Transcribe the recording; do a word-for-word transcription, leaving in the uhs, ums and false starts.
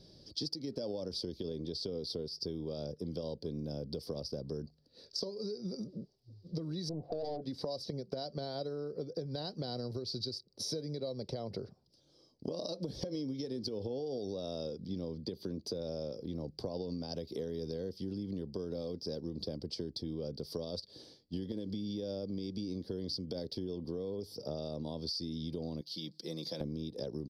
Just to get that water circulating, just so it starts to uh, envelop and uh, defrost that bird. So the, the reason for defrosting it that matter in that manner versus just setting it on the counter? Well, I mean, we get into a whole, uh, you know, different, uh, you know, problematic area there. If you're leaving your bird out at room temperature to uh, defrost, you're going to be uh, maybe incurring some bacterial growth. Um, obviously, you don't want to keep any kind of meat at room